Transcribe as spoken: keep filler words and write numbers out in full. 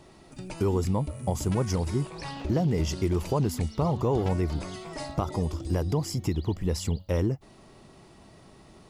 Heureusement, en ce mois de janvier, la neige et le froid ne sont pas encore au rendez-vous. Par contre, la densité de population, elle,